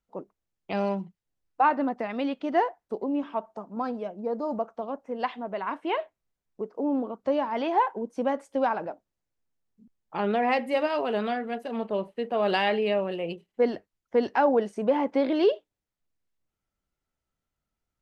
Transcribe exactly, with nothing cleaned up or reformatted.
كله. اه. بعد ما تعملي كده تقومي حاطه ميه يا دوبك تغطي اللحمه بالعافيه، وتقومي مغطيه عليها وتسيبها تستوي على جنب. على نار هادية بقى ولا نار مثلا متوسطة ولا عالية ولا ايه؟ في ال... في الاول سيبيها تغلي